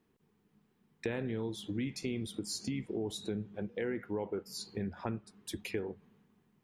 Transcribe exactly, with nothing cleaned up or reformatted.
Daniels re-teams with Steve Austin and Eric Roberts in Hunt to Kill.